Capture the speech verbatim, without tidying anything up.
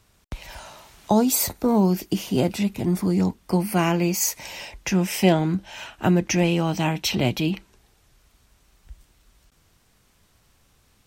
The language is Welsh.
Oes modd i chi edrych yn fwy o gofalus drwy'r ffilm am y draeodd ar y teledu?